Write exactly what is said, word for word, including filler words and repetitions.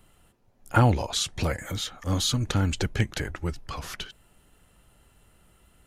Aulos players are sometimes depicted with puffed